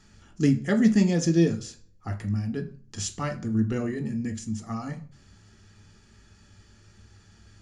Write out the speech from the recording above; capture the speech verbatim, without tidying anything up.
"Leave everything as it is," I commanded, despite the rebellion in Nixon's eye.